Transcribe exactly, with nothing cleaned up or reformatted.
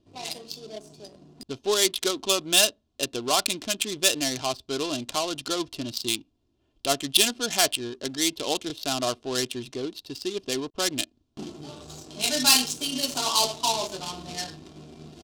I think she does too. The four H Goat Club met at the Rockin' Country Veterinary Hospital in College Grove, Tennessee. Doctor Jennifer Hatcher agreed to ultrasound our four H'ers goats to see if they were pregnant. Can everybody see this? I'll, I'll pause it on there.